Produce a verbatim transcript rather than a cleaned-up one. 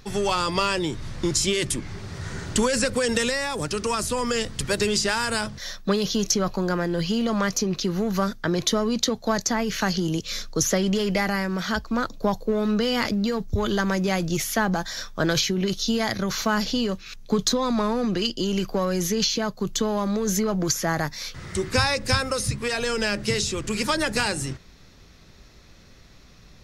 wa amani nchi yetu. Tuweze kuendelea, watoto wasome, tupate mishahara. Mwenyekiti wa kongamano hilo Martin Kivuva ametoa wito kwa taifa hili kusaidia idara ya mahakama kwa kuombea jopo la majaji saba wanaoshughulikia rufaa hiyo kutoa maombi ili kuwawezesha kutoa uamuzi wa busara. Tukae kando siku ya leo na ya kesho tukifanya kazi.